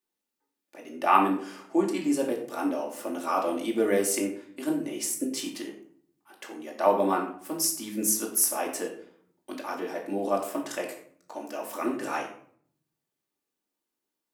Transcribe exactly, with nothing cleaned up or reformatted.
Bei den Damen holt Elisabeth Brandau von Radon Ebe Racing ihren nächsten Titel. Antonia Daubermann von Stevens wird Zweite und Adelheid Morath von Trek kommt auf Rang drei.